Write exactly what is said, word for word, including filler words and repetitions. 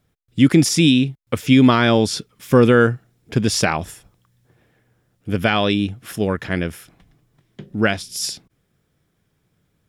You can see a few miles further to the south, the valley floor kind of rests.